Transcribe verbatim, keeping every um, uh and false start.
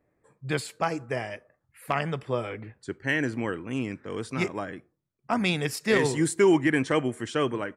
despite that, find the plug. Japan is more lenient, though. It's not yeah, like... I mean, it's still... It's, you still will get in trouble for sure, but like